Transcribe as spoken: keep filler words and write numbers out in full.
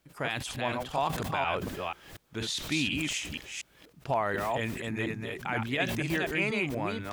Democrats want to talk about the speech part, and, and, they, and they, I've yet to hear anyone